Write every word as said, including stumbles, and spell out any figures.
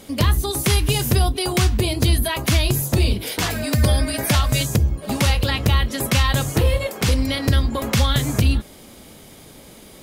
Got so sick and filthy with binges I can't spin. How you gon' be talking? You act like I just got a pin. Been that number one deep.